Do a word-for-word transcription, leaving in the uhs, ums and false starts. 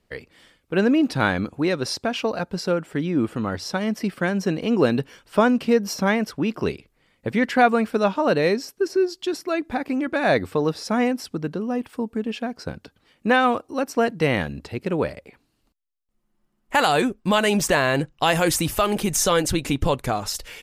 But in the meantime, we have a special episode for you from our sciencey friends in England, Fun Kids Science Weekly. If you're traveling for the holidays, this is just like packing your bag full of science with a delightful British accent. Now, let's let Dan take it away. Hello, my name's Dan. I host the Fun Kids Science Weekly podcast.